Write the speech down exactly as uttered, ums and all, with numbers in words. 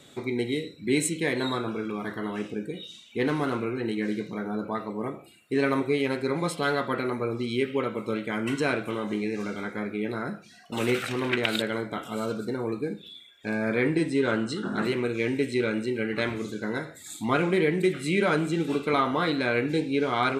நமக்கு இன்றைக்கி பேசிக்காக என்னம்மா நம்பர்கள் வரக்கான வாய்ப்பு இருக்குது, என்னம்மா நம்பர்கள் இன்றைக்கி அடிக்க போகிறாங்க அதை பார்க்க போகிறோம். இதில் நமக்கு எனக்கு ரொம்ப ஸ்ட்ராங்காக பட்ட நம்பர் வந்து ஏ போர்டை பொறுத்த வரைக்கும் அஞ்சாக இருக்கணும் அப்படிங்கிறது என்னோடய கணக்காக இருக்குது. ஏன்னா நம்ம நேற்று சொன்ன முடியாது அந்த கணக்கு தான். அதாவது பார்த்திங்கன்னா உங்களுக்கு ரெண்டு ஜீரோ அஞ்சு அதே மாதிரி ரெண்டு ஜீரோ அஞ்சுன்னு ரெண்டு டைம் கொடுத்துருக்காங்க. மறுபடியும் ரெண்டு ஜீரோ அஞ்சுன்னு கொடுக்கலாமா இல்லை ரெண்டு ஜீரோ ஆறு